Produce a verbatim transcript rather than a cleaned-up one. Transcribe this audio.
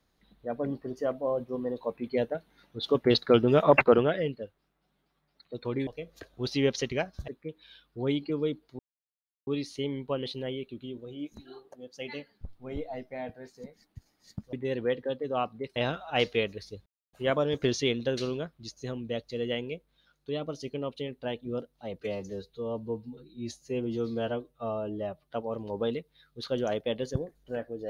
यहाँ पर मैं फिर से अब जो मैंने कॉपी किया था उसको पेस्ट कर दूंगा, अब करूँगा एंटर। तो थोड़ी ओके उसी वेबसाइट का वही के वही पूरी सेम इंफॉर्मेशन आई है, क्योंकि वही वेबसाइट है, वही आईपी एड्रेस है। थोड़ी देर वेट करते तो आप देख यहाँ आईपी एड्रेस है। तो यहाँ पर मैं फिर से एंटर करूँगा जिससे हम बैक चले जाएंगे। तो यहाँ पर सेकंड ऑप्शन है ट्रैक योर आईपी एड्रेस। तो अब इससे जो मेरा लैपटॉप और मोबाइल है उसका जो आईपी एड्रेस है वो ट्रैक हो जाएगा।